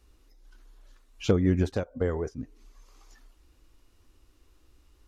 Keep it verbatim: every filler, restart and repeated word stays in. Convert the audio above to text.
So you just have to bear with me.